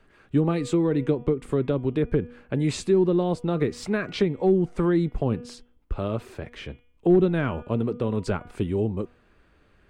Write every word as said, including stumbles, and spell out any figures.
Your mate's already got booked for a double dipping, and you steal the last nugget, snatching all three points. Perfection. Order now on the McDonald's app for your Mc...